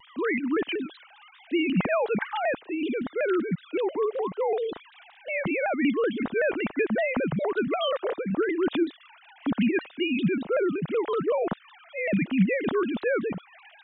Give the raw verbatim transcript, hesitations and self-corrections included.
great riches. Being held as high esteem is better than silver or gold. And the Abbey version says a good name is more desirable than great riches. To be esteemed is better than silver or gold. And the King James version says it.